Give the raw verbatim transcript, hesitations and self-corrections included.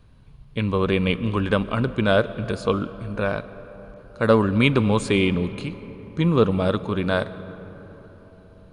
என்பவர் என்னை உங்களிடம் அனுப்பினார் என்று சொல் என்றார். கடவுள் மீண்டும் மோசேயை நோக்கி பின்வருமாறு கூறினார்.